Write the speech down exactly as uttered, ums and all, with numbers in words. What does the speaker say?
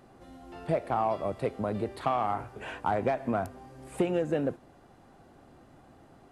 pick out or take my guitar. I got my fingers in the